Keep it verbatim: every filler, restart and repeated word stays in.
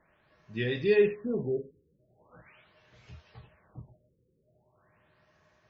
The idea is still good.